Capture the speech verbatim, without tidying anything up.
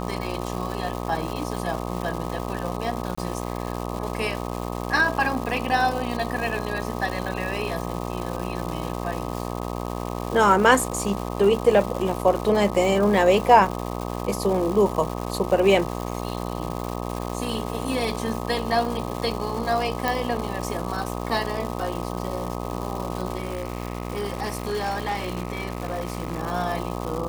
derecho y al país, o sea, puntualmente a Colombia. Entonces, como que, ah, para un pregrado y una carrera universitaria no le veía sentido irme del país. No, además, si tuviste la, la fortuna de tener una beca, es un lujo, súper bien. Sí, sí, y de hecho es de la uni- tengo una beca de la universidad más cara del país, o sea, es como donde eh, ha estudiado la élite tradicional y todo